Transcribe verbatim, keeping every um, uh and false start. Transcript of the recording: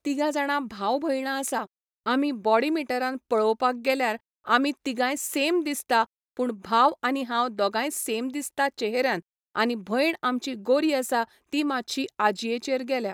तिगा जाणां भाव भयणां आसा आमी बॉडी मिटरान पळोवपाक गेल्यार आमी तिगांय सेम दिसता पूण भाव आनी हांव दोगांय सेम दिसता चेहऱ्यान आनी भयण आमची गोरी आसा ती मातशी आजयेचेर गेल्या